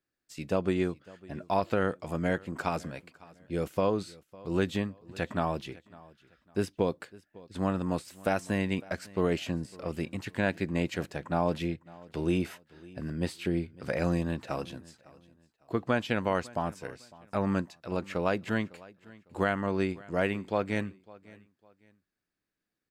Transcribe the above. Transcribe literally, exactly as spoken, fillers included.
C W, and author of American Cosmic, U F Os, Religion, and Technology. This book is one of the most fascinating explorations of the interconnected nature of technology, belief, and the mystery of alien intelligence. Quick mention of our sponsors: Element Electrolyte Drink, Grammarly Writing Plugin,